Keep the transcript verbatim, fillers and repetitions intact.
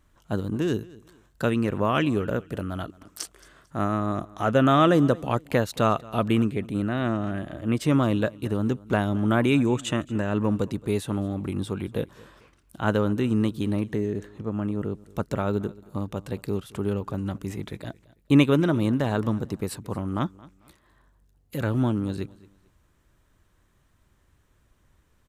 அது வந்து கவிஞர் வாலியோட பிறந்தநாள். அதனால் இந்த பாட்காஸ்ட்டா அப்படின்னு கேட்டிங்கன்னா நிச்சயமாக இல்லை. இது வந்து பிளா முன்னாடியே யோசித்தேன் இந்த ஆல்பம் பற்றி பேசணும் அப்படின்னு சொல்லிட்டு. அதை வந்து இன்றைக்கி நைட்டு இப்போ மணி ஒரு பத்தரை ஆகுது, பத்தரைக்கு ஒரு ஸ்டுடியோவில் உட்காந்து நான் பேசிகிட்டு இருக்கேன். இன்றைக்கி வந்து நம்ம எந்த ஆல்பம் பற்றி பேச போகிறோம்னா ரஹ்மான் மியூசிக்.